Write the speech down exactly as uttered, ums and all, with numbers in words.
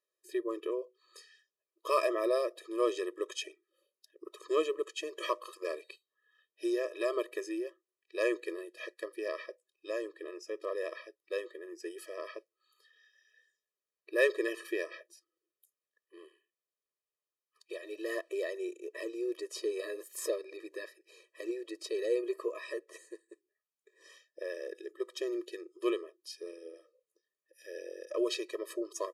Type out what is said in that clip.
ثري بوينت أو قائم على تكنولوجيا البلوك تشين. تكنولوجيا البلوك تشين تحقق ذلك، هي لا مركزية، لا يمكن أن يتحكم فيها أحد، لا يمكن أن يسيطر عليها أحد، لا يمكن أن يزيفها أحد، لا يمكن أن يخفيها أحد. يعني لا يعني هل يوجد شيء، هذا التساؤل اللي في داخلي، هل يوجد شيء لا يملكه أحد؟ البلوك تشين يمكن ظلمت. أول شيء كمفهوم صعب